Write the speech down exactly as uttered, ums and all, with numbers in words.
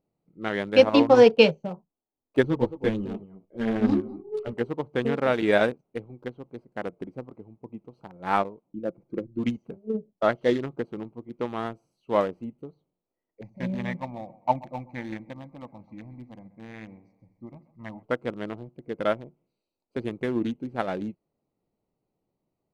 Me habían ¿Qué dejado tipo unos de queso? queso costeño. Ujú. Em, el queso costeño en realidad es un queso que se caracteriza porque es un poquito salado y la textura es durita. Mm, Sabes que hay unos que son un poquito más suavecitos. Este tiene mm. como, aunque, aunque evidentemente lo consigues en diferentes texturas, me gusta que al menos este que traje se siente durito y saladito.